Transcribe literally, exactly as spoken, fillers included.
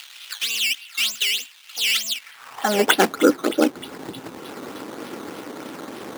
and the Czech Republic.